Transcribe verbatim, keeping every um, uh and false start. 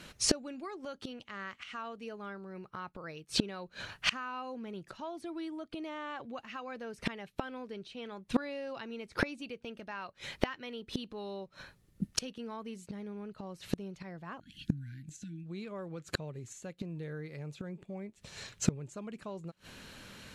So when we're looking at how the alarm room operates, you know, how many calls are we looking at? What, how are those kind of funneled and channeled through? I mean, it's crazy to think about that many people taking all these nine one one calls for the entire valley. Right. So we are what's called a secondary answering point. So when somebody calls